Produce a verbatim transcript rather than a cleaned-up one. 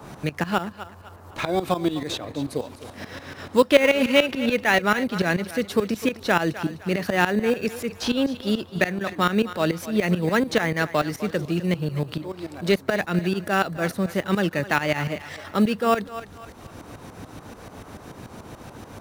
ने कहा, वो कह रहे हैं कि ये ताइवान की जानिब से छोटी सी एक चाल थी। मेरे ख्याल में इससे चीन की बैनुल-अक़वामी पॉलिसी यानी वन चाइना पॉलिसी तब्दील नहीं होगी, जिस पर अमरीका बरसों से अमल करता आया है। अमरीका और